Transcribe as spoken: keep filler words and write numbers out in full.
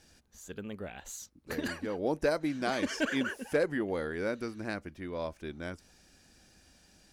sit in the grass. There you go. Won't that be nice? In February. That doesn't happen too often. That's